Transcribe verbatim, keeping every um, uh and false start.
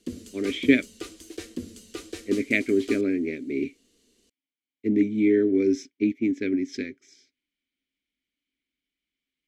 on a ship. And the captain was yelling at me. And the year was eighteen seventy-six.